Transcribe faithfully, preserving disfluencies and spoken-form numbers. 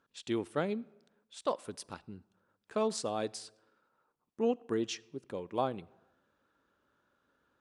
Steel frame, Stopford's pattern, curl sides, broad bridge with gold lining.